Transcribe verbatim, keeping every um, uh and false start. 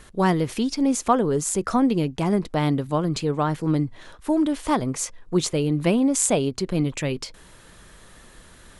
while Lafitte and his followers, seconding a gallant band of volunteer riflemen, formed a phalanx which they in vain essayed to penetrate.